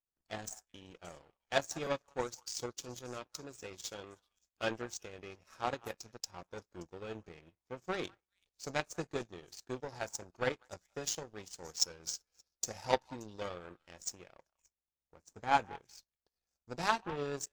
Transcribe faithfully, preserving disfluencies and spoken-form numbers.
S E O. S E O, of course, search engine optimization, understanding how to get to the top of Google and Bing for free. So that's the good news. Google has some great official resources to help you learn S E O. What's the bad news? The bad news